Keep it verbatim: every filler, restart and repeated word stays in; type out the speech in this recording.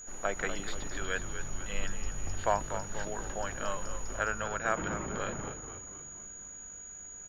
like I used to do it in Falcon four point oh. I don't know what happened, but